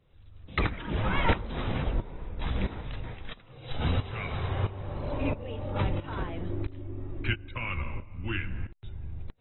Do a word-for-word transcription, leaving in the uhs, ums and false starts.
Kitana wins.